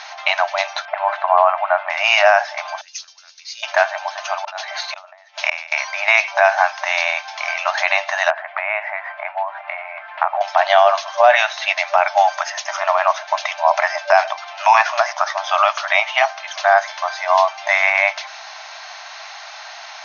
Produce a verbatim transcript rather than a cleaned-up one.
en aumento. Hemos tomado algunas medidas, hemos hecho algunas visitas, hemos hecho algunas gestiones eh, directas ante eh, los gerentes de las E P S, hemos eh, acompañado a los usuarios. Sin embargo, pues este fenómeno se continúa presentando. No es una situación solo de Florencia, es una situación de